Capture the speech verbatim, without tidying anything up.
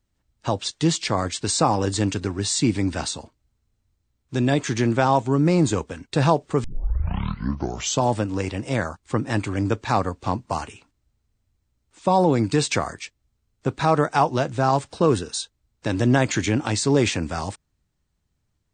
helps discharge the solids into the receiving vessel. The nitrogen valve remains open to help prevent or solvent-laden air from entering the powder pump body. Following discharge, the powder outlet valve closes, then the nitrogen isolation valve